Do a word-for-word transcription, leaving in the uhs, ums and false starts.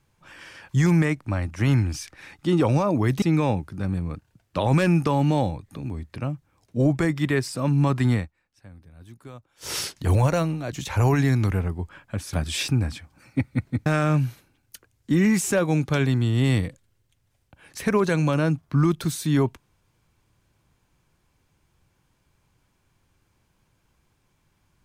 You Make My Dreams. 이게 영화 웨딩싱어, 그 다음에 뭐 덤앤더머, 또 뭐 있더라? 오백 일의 썸머 등에 사용된 아주 그 영화랑 아주 잘 어울리는 노래라고 할 수 아주 신나죠. 아, 일사공팔 님이 새로 장만한 블루투스 이어